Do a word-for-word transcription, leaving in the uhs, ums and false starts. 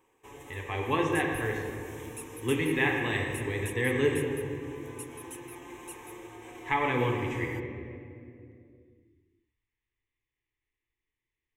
And if I was that person, living that life the way that they're living, how would I want to be treated?